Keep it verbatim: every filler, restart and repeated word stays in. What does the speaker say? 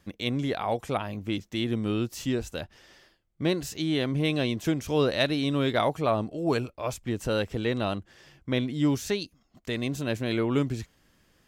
en endelig afklaring ved dette møde tirsdag. Mens E M hænger i en tynd tråd, er det endnu ikke afklaret, om O L også bliver taget af kalenderen. Men I O C, den internationale olympiske